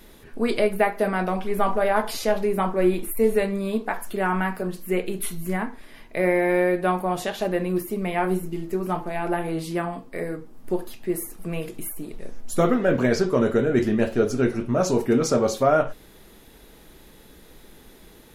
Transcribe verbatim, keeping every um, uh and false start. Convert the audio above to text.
Oui, exactement. Donc, les employeurs qui cherchent des employés saisonniers, particulièrement, comme je disais, étudiants. Euh, donc, on cherche à donner aussi une meilleure visibilité aux employeurs de la région euh, pour qu'ils puissent venir ici. Là. C'est un peu le même principe qu'on a connu avec les mercredis recrutement, sauf que là, ça va se faire